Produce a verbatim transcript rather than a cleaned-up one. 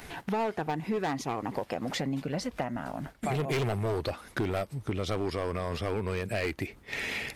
valtavan hyvän saunakokemuksen, niin kyllä se tämä on. Il, ilman muuta. Kyllä, kyllä savusauna on saunojen äiti.